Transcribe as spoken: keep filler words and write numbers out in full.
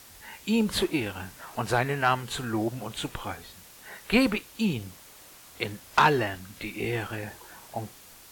ihm zu ehren und seinen Namen zu loben und zu preisen. Gebe ihm in allem die Ehre und